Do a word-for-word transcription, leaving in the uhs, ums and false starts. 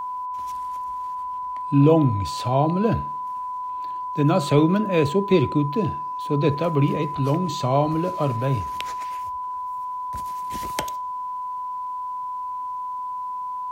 Langsamle. Denne saumen er så pirkute, så dette blir et langsamle arbeid.